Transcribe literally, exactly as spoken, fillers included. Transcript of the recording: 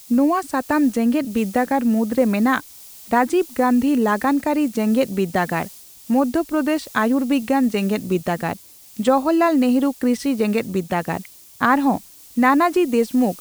ᱱᱚᱣᱟ ᱥᱟᱛᱟᱢ ᱡᱮᱜᱮᱫ ᱵᱤᱨᱫᱟᱹᱜᱟᱲ ᱢᱩᱫᱽᱨᱮ ᱢᱮᱱᱟᱜ ᱨᱟᱡᱤᱵᱽ ᱜᱟᱱᱫᱷᱤ ᱞᱟᱜᱟᱱᱠᱟᱹᱨᱤ ᱡᱮᱜᱮᱫ ᱵᱤᱨᱫᱟᱹᱜᱟᱲ, ᱢᱚᱫᱽᱫᱷᱚᱯᱨᱚᱫᱮᱥ ᱟᱭᱩᱨᱵᱤᱜᱽᱜᱟᱱ ᱡᱮᱜᱮᱫ ᱵᱤᱨᱫᱟᱹᱜᱟᱲ, ᱡᱚᱣᱟᱦᱚᱨᱞᱟᱞ ᱱᱮᱦᱨᱩ ᱠᱨᱤᱥᱤ ᱡᱮᱜᱮᱫ ᱵᱤᱨᱫᱟᱹᱜᱟᱲ ᱟᱨᱦᱚᱸ ᱱᱟᱱᱟᱡᱤ ᱫᱮᱥᱢᱩᱠᱷ